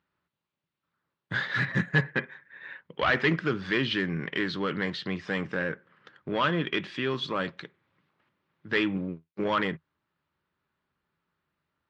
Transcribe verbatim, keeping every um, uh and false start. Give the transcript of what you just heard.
Well, I think the vision is what makes me think that one, it, it feels like they wanted